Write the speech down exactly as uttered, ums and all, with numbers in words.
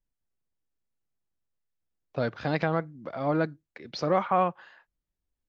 طيب خليني اكلمك اقول لك بصراحه،